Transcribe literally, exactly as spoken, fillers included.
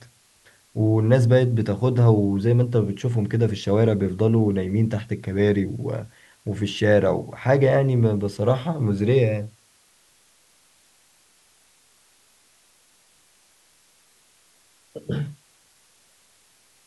والناس بقت بتاخدها، وزي ما انت بتشوفهم كده في الشوارع بيفضلوا نايمين تحت الكباري و... وفي الشارع، وحاجة يعني م- بصراحة مزرية يعني.